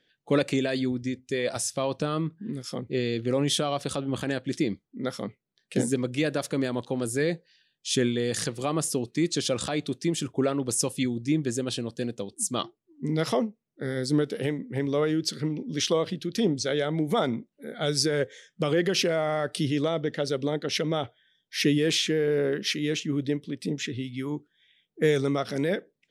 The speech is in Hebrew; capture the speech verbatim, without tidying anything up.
כל הקהילה היהודית אספה אותם, נכון. ולא נשאר אף אחד במחנה הפליטים. נכון. כן. זה מגיע דווקא מהמקום הזה, של חברה מסורתית, ששלחה איתותים של כולנו בסוף יהודים, וזה מה שנותן את העוצמה. נכון. זאת אומרת, הם, הם לא היו צריכים לשלוח איתותים, זה היה מובן. אז ברגע שהקהילה בקזבלנקה שמעה, שיש, שיש יהודים פליטים שהגיעו למחנה,